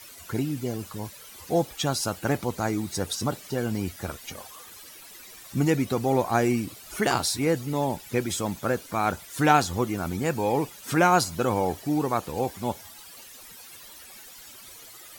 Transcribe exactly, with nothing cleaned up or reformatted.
krídelko, občas sa trepotajúce v smrteľných krčoch. Mne by to bolo aj fľas jedno, keby som pred pár fľas hodinami nebol, fľas drhol kúrva to okno